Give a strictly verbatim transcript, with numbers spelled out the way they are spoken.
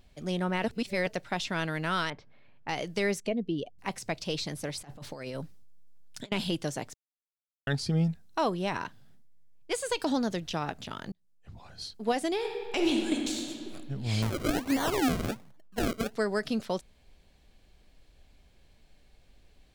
No matter if we feel the pressure on or not, uh, there's going to be expectations that are set before you. And I hate those expectations. You mean? Oh, yeah. This is like a whole nother job, John. It was. Wasn't it? I mean, like... It was. Not if we're working full